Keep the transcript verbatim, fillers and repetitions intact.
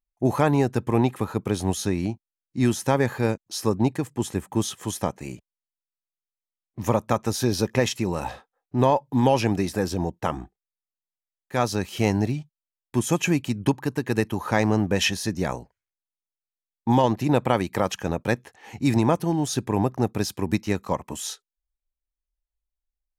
Уханията проникваха през носа й и оставяха сладникав послевкус в устата й. Вратата се е заклещила, но можем да излезем оттам, каза Хенри, посочвайки дупката, където Хаймън беше седял. Монти направи крачка напред и внимателно се промъкна през пробития корпус.